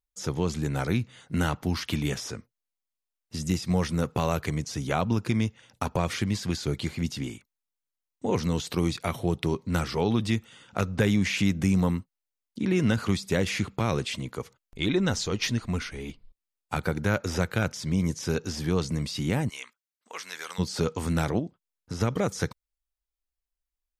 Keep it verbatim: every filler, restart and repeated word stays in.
возле норы на опушке леса. Здесь можно полакомиться яблоками, опавшими с высоких ветвей. Можно устроить охоту на желуди, отдающие дымом, или на хрустящих палочников, или на сочных мышей. А когда закат сменится звездным сиянием, можно вернуться в нору, забраться